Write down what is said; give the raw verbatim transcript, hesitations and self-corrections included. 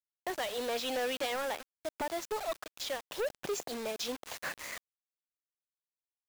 Just like imaginary, then everyone like, but there's no earthquake. Can you please imagine?